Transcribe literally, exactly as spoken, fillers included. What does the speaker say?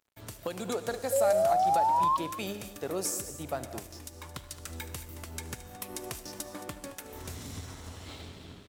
Penduduk terkesan akibat P K P terus dibantu.